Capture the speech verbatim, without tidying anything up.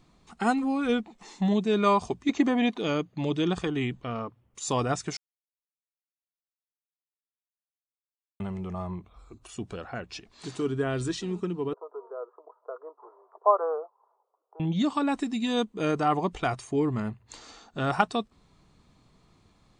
انواع مدل‌ها، خب یکی ببینید مدل خیلی ساده است که نمیدونم سوپر هرچی به طور ارزشی می‌کنی بابت تولید ارزش مستقیم پول می‌گیری. آره. یه حالت دیگه در واقع پلتفرمه، حتی